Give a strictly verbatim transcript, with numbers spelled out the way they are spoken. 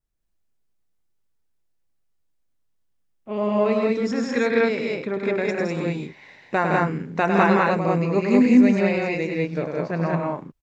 Ay, entonces creo que, creo que no estoy tan, tan mal cuando digo que mi sueño es ser director. O sea, no, no.